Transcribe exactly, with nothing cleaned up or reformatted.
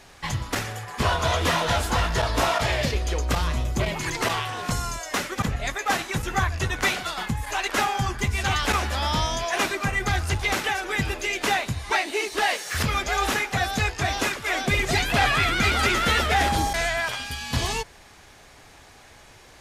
Come on, y'all, let's rock the party. Shake your body, everybody. Everybody used to rock to the beat. Let it go, kick it up too. And everybody runs to get down with the D J when he plays. Smooth music that's different, different. We respect it, we keep it.